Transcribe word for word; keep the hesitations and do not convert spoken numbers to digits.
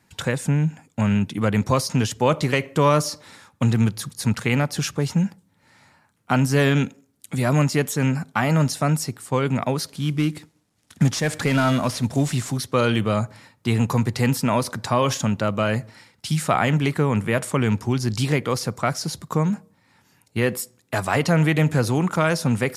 treffen und über den Posten des Sportdirektors und in Bezug zum Trainer zu sprechen. Anselm, wir haben uns jetzt in einundzwanzig Folgen ausgiebig mit Cheftrainern aus dem Profifußball über deren Kompetenzen ausgetauscht und dabei tiefe Einblicke und wertvolle Impulse direkt aus der Praxis bekommen. Jetzt erweitern wir den Personenkreis und wechseln